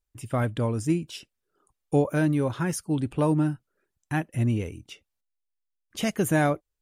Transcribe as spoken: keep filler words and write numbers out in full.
twenty-five dollars each, or earn your high school diploma at any age. Check us out